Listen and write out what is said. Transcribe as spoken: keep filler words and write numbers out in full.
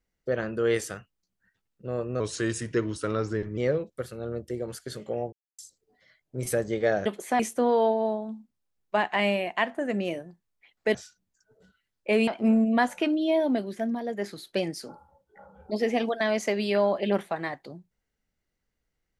esperando esa. No, no No sé si te gustan las de miedo. miedo, personalmente digamos que son como mis allegadas. Yo pues, he visto va- eh, hartas de miedo, pero he vi- más que miedo me gustan más las de suspenso. No sé si alguna vez se vio El Orfanato.